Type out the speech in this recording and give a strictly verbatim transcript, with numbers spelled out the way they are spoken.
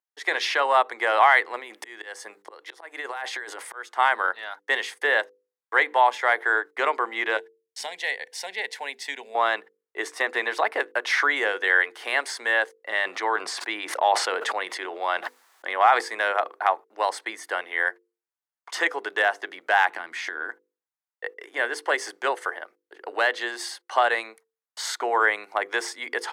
just going to show up and go, all right, let me do this. And just like he did last year as a first-timer, yeah. finished fifth. Great ball striker, good on Bermuda. Sungjae, Sungjae at twenty-two to one is tempting. There's like a, a trio there in Cam Smith and Jordan Spieth also at twenty-two to one. I mean, we obviously know how, how well Spieth's done here. Tickled to death to be back, I'm sure. You know, this place is built for him. Wedges, putting, scoring. Like this, you, it's